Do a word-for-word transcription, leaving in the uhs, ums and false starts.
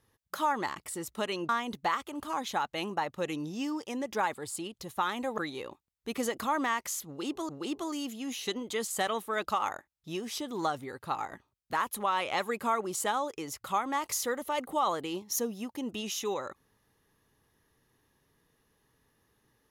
CarMax is putting mind back in car shopping by putting you in the driver's seat to find a for you. Because at CarMax, we, be- we believe you shouldn't just settle for a car. You should love your car. That's why every car we sell is CarMax certified quality, so you can be sure.